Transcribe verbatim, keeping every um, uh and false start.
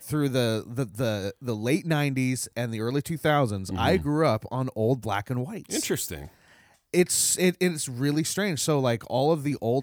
through the the the, the late nineties and the early two thousands, mm-hmm. I grew up on old black and whites. Interesting. It's it it's really strange. So like all of the old